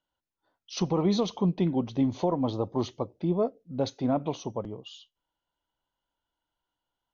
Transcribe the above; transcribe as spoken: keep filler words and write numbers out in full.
Supervisa els continguts d'informes de prospectiva destinats als superiors.